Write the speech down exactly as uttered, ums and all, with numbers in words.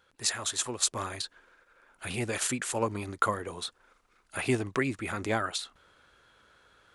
This house is full of spies. I hear their feet follow me in the corridors. I hear them breathe behind the arras.